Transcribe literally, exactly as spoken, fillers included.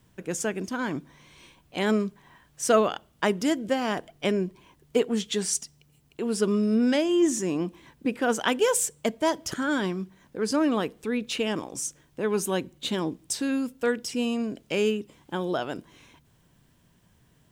like a second time. And so I did that, and it was just, it was amazing because I guess at that time, there was only like three channels. There was like channel two, thirteen, eight, and eleven.